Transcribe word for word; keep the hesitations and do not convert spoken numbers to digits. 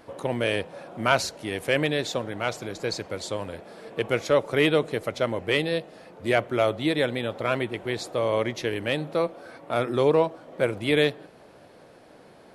Come maschi e femmine sono rimaste le stesse persone e perciò credo che facciamo bene di applaudire almeno tramite questo ricevimento a loro per dire